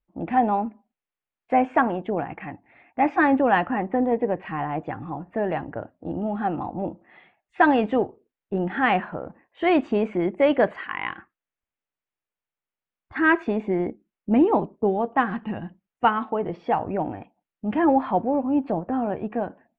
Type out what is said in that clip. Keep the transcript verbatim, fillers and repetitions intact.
你看哦，在上一柱来看，在上一柱来看，针对这个财来讲哈，这两个寅木和卯木，上一柱寅亥合，所以其实这个财啊，它其实没有多大的发挥的效用哎。你看我好不容易走到了一个